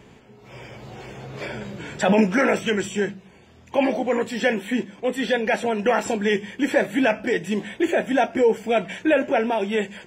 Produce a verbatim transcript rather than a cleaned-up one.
Ça m'a gueule dans yeux, monsieur. Comment comprendre une petite jeune fille, une petite jeune garçon dans l'assemblée, il fait ville à paix, il fait ville à paix offrande, l'elle pour le marier,